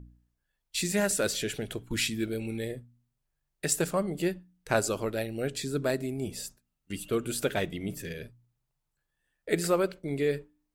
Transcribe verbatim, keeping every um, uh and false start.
چیزی هست از چشم تو پوشیده بمونه؟ استفان میگه تظاهر در این مورد چیز بدی نیست. ویکتور دوست قدیمیته؟ الیزابت میگه